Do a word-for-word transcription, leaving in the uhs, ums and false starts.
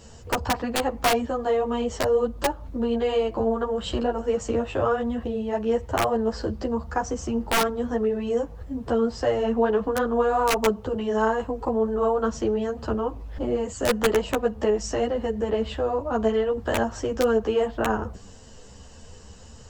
Costa Rica es el país donde yo me hice adulta. Vine con una mochila a los dieciocho años y aquí he estado en los últimos casi cinco años de mi vida. Entonces, bueno, es una nueva oportunidad, es un, como un nuevo nacimiento, ¿no? Es el derecho a pertenecer, es el derecho a tener un pedacito de tierra